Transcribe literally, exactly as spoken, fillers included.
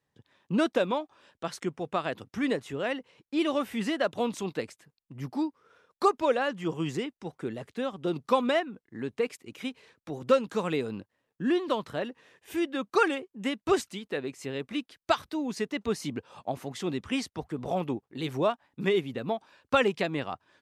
Notamment parce que pour paraître plus naturel, il refusait d'apprendre son texte. Du coup, Coppola dut ruser pour que l'acteur donne quand même le texte écrit pour Don Corleone. L'une d'entre elles fut de coller des post-it avec ses répliques partout où c'était possible, en fonction des prises pour que Brando les voie, mais évidemment pas les caméras.